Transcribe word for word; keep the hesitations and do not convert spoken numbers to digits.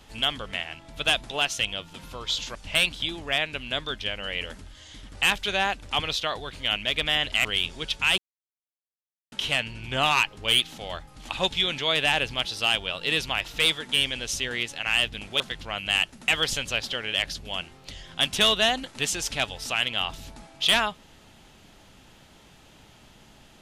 Number Man, for that blessing of the first try. Thank you, random number generator. After that, I'm going to start working on Mega Man three, which I cannot wait for. I hope you enjoy that as much as I will. It is my favorite game in the series, and I have been waiting to run that ever since I started X one. Until then, this is Kevel, signing off. Ciao!